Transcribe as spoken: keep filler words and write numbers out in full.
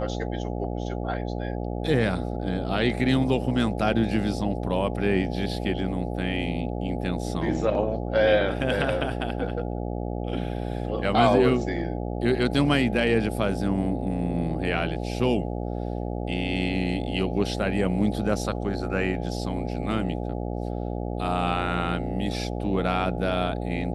acho que é pedir um pouco demais, né? É, é, aí cria um documentário de visão própria e diz que ele não tem intenção. Visão, é. é. Total, é, mas eu, assim. eu, eu tenho uma ideia de fazer um, um reality show e, e eu gostaria muito dessa coisa da edição dinâmica, a misturada entre